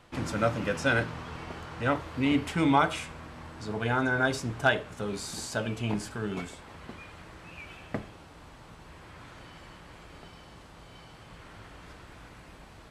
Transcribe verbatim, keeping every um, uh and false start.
and so nothing gets in it. You don't need too much, because it'll be on there nice and tight with those seventeen screws.